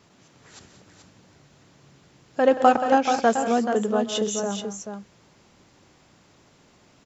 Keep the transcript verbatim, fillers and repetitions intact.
репортаж со свадьбы два часа